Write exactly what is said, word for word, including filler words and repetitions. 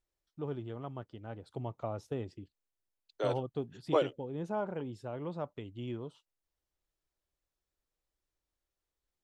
los eligieron las maquinarias, como acabaste de decir. Los Claro. otros, si te Bueno, pones a revisar los apellidos,